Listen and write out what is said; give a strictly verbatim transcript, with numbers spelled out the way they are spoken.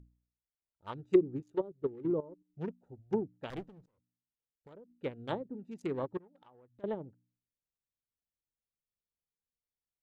आमचेर विस्वास दवरलो म्हूण खूब उपकारी तुमचे. परत केन्नाय तुमची सेवा करूंक आवडटलें आमकां.